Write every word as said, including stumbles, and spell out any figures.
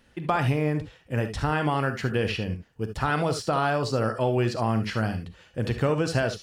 by hand in a time-honored tradition with timeless styles that are always on trend. And Tecovas has